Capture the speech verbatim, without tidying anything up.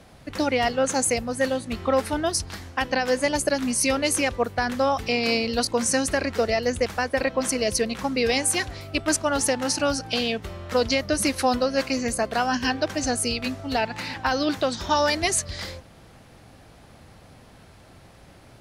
tutorial los hacemos de los micrófonos a través de las transmisiones y aportando eh, los consejos territoriales de paz, de reconciliación y convivencia, y pues conocer nuestros eh, proyectos y fondos de que se está trabajando, pues así vincular adultos jóvenes